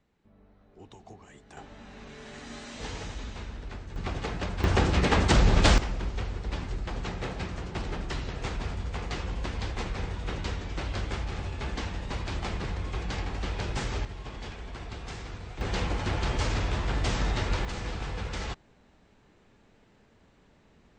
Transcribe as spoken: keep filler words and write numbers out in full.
男がいた。